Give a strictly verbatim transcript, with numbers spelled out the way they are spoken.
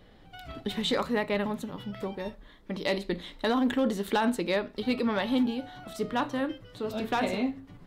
Ich verstehe auch sehr gerne runzeln auf dem Klo, gell? Wenn ich ehrlich bin. Wir haben noch ein Klo, diese Pflanze, gell? Ich lege immer mein Handy auf die Platte, sodass okay. die Pflanze